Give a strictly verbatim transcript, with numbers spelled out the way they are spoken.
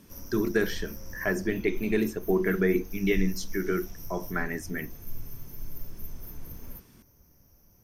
Doordarshan has been technically supported by Indian Institute of Management.